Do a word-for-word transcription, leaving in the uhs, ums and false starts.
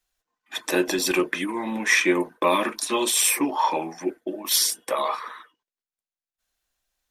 "Wtedy zrobiło mu się bardzo sucho w ustach."